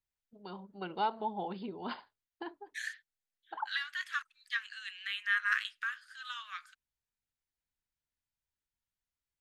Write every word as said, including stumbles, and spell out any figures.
เหมือนเหมือนว่าโมโหหิวอะ แล้วได้ทำอย่างอื่นในนาระอีกปะคือเราอะ